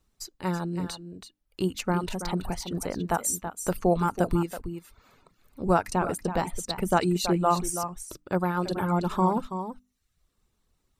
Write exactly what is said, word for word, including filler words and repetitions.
and, and each round each has round ten questions, questions in. That's, that's the format, the format that we've that we've worked out is the best, because that usually lasts around an hour and a half.